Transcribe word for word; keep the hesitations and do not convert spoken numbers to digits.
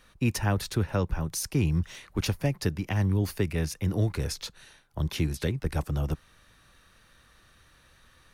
Eat Out to Help Out scheme, which affected the annual figures in August. On Tuesday, the governor of the